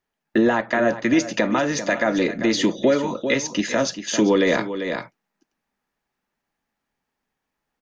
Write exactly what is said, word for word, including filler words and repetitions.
La característica más destacable de su juego es quizás su volea.